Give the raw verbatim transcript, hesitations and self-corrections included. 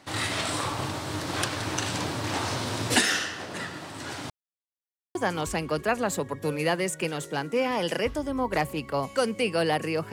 Ayúdanos a encontrar las oportunidades que nos plantea el reto demográfico. Contigo, La Rioja.